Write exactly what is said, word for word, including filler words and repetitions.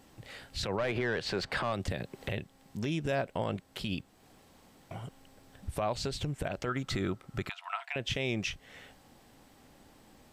So right here it says content, and leave that on keep. File system FAT thirty-two, because we're not going to change